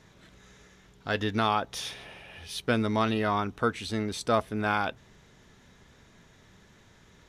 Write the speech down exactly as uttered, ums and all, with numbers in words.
I did not spend the money on purchasing the stuff in that